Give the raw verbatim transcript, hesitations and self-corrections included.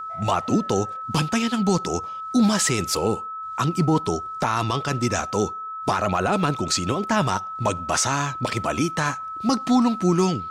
Matuto, bantayan ang boto, umasenso. Ang iboto, tamang kandidato. Para malaman kung sino ang tama, magbasa, makibalita, magpulong-pulong.